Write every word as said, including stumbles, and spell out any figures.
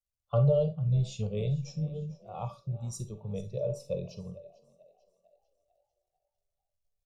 Andere Nichiren-Schulen erachten diese Dokumente als Fälschungen.